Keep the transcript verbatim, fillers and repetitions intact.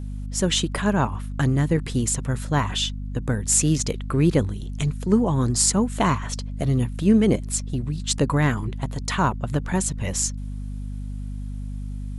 So she cut off another piece of her flesh. The bird seized it greedily and flew on so fast that in a few minutes he reached the ground at the top of the precipice.